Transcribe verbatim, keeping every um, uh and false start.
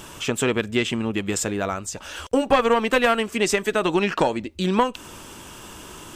ascensore per dieci minuti e vi è salita l'ansia. Un povero uomo italiano infine si è infettato con il Covid. Il monkey